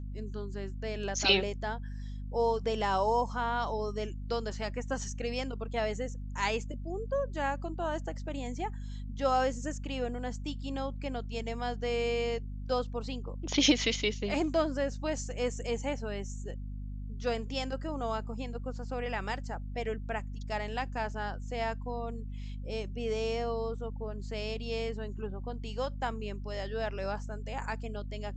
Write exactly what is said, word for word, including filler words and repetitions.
entonces de la sí. tableta o de la hoja o de donde sea que estás escribiendo, porque a veces a este punto, ya con toda esta experiencia, yo a veces escribo en una sticky note que no tiene más de dos por cinco. Sí, sí, sí, sí. Entonces, pues es, es eso, es... Yo entiendo que uno va cogiendo cosas sobre la marcha, pero el practicar en la casa, sea con eh, videos o con series o incluso contigo, también puede ayudarle bastante a que no tenga